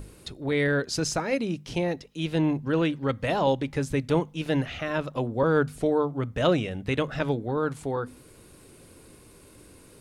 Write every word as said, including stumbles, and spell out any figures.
where society can't even really rebel because they don't even have a word for rebellion. They don't have a word for